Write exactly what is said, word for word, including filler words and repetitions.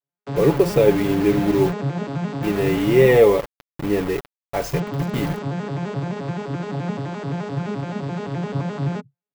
wala ko saabi nder wuro ina yeewa ñande aset kiiɗe